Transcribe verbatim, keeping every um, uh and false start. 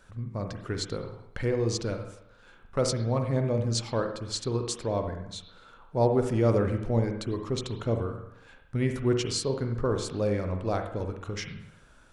Monte Cristo, pale as death, pressing one hand on his heart to still its throbbings, while with the other he pointed to a crystal cover, beneath which a silken purse lay on a black velvet cushion.